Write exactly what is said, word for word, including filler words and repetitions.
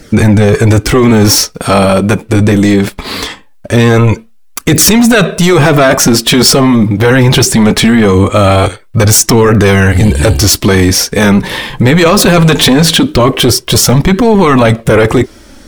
in the in the trueness uh, that, that they live. And it seems that you have access to some very interesting material uh, that is stored there in, at this place, and maybe also have the chance to talk to to some people who are like directly